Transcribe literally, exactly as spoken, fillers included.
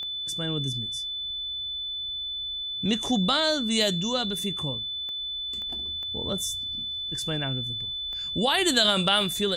Explain what this means. Mikubal v'yadua b'fi kol. Well, let's explain out of the book. Why did the Rambam feel